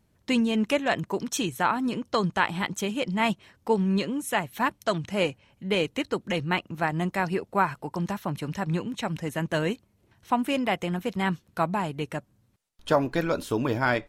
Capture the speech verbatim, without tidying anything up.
Tuy nhiên, kết luận cũng chỉ rõ những tồn tại hạn chế hiện nay cùng những giải pháp tổng thể để tiếp tục đẩy mạnh và nâng cao hiệu quả của công tác phòng chống tham nhũng trong thời gian tới. Phóng viên Đài Tiếng nói Việt Nam có bài đề cập. Trong kết luận số mười hai,